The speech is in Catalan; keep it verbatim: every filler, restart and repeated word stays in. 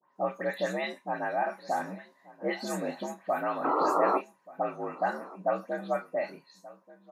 El creixement en agar-sang és només un fenomen satèl·lit al voltant d'altres bacteris.